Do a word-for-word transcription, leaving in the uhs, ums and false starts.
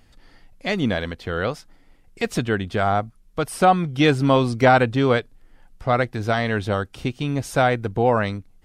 And United Materials. It's a dirty job, but some gizmos gotta do it. Product designers are kicking aside the boring